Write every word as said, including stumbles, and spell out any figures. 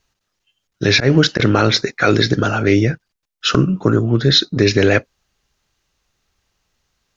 Les aigües termals de Caldes de Malavella són conegudes des de l'èp.